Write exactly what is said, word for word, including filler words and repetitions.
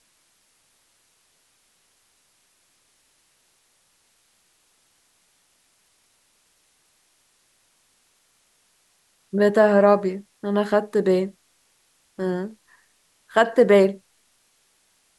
بتهربي، انا خدت بالي. اه، خدت بالي.